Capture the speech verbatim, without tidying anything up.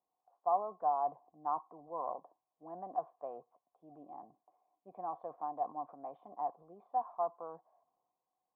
Follow God, Not the World, Women of Faith, T B N. You can also find out more information at lisa harper